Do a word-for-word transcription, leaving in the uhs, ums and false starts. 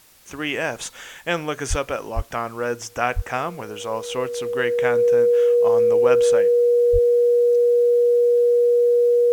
three F's. And look us up at locked on reds dot com, where there's all sorts of great content on the website.